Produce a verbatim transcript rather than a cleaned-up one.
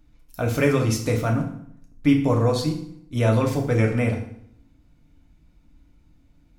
Alfredo Di Stefano, Pippo Rossi y Adolfo Pedernera.